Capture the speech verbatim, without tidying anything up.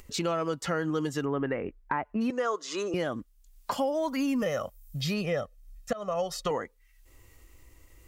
You know what? I'm going to turn lemons into lemonade. I emailed G M, cold email G M, tell him the whole story.